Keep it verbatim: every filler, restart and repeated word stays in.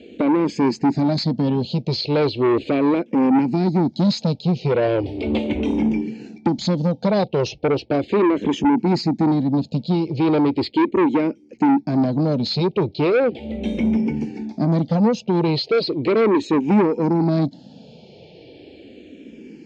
Πανέστε στη θαλάσσια περιοχή της Λέσβου, θαλα... ε, ναυάγιο εκεί στα Κύθυρα. Το ψευδοκράτος προσπαθεί να χρησιμοποιήσει την ειρηνευτική δύναμη της Κύπρου για την αναγνώρισή του και Αμερικανός τουρίστας γκρέμισε δύο Ρωμαϊκούς